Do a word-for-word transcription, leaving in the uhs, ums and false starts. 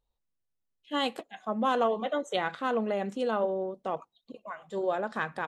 ใช่ก็หมายความว่าเราไม่ต้องเสียค่าโรงแรมที่เราต่อที่กวางโจวแล้วขากลับ